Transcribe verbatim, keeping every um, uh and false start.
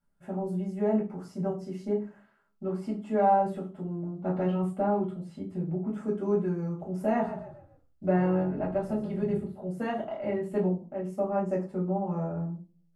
références visuelles pour s'identifier. Donc si tu as sur ton, ta page Insta ou ton site beaucoup de photos de concerts, ben, la personne qui veut des photos de concerts, elle, c'est bon, elle saura exactement. euh,